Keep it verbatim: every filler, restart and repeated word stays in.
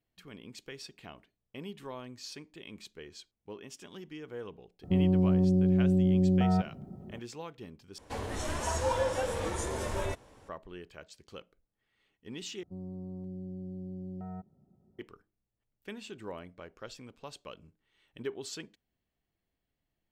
to an Inkspace account, any drawing synced to Inkspace will instantly be available to any device that has the Inkspace app and is logged in to the properly attach the clip. Initiate paper. Finish a drawing by pressing the plus button and it will sync